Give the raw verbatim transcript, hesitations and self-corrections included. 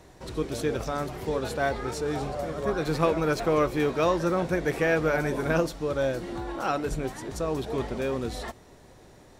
It's good to see the fans before the start of the season. I think they're just hoping that they score a few goals. I don't think they care about anything else, but uh, nah, listen, it's, it's always good to do, and it's